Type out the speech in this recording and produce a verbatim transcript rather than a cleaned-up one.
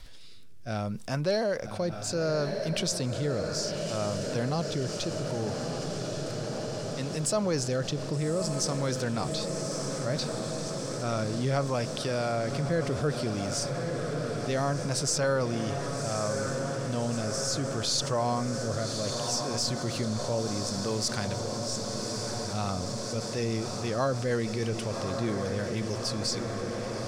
Um, and they're quite uh, interesting heroes. Uh, they're not your typical... In, in some ways they are typical heroes, in some ways they're not, right? Uh, you have like, uh, compared to Hercules, they aren't necessarily uh, known as super strong or have like uh, superhuman qualities and those kind of ones. Um, but they, they are very good at what they do, and they are able to